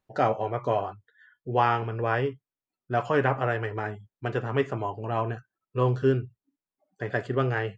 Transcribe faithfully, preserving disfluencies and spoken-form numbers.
เก่าออกมาก่อน วางมันไว้ แล้วค่อยรับอะไรใหม่ ๆ มันจะทำให้สมองของเราเนี่ยโล่งขึ้น แต่ใครคิดว่าไง?